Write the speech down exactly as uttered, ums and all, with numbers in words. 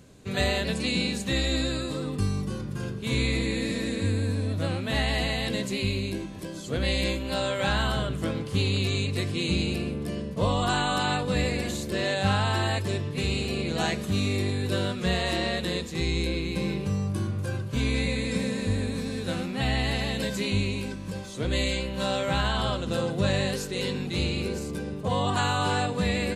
Manatees do. You, the manatee, swimming around from key to key. Oh, how I wish that I could be like you, the manatee. You, the manatee, swimming around the West Indies. Oh, how I wish